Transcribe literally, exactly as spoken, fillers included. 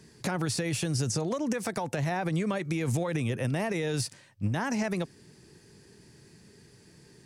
conversations that's a little difficult to have, and you might be avoiding it, and that is not having a